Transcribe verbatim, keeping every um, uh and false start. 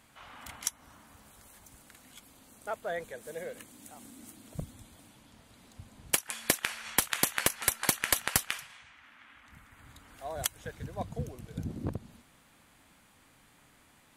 Snabbt och enkelt, eller hur? Ja. Ja, jag försöker du vara cool du.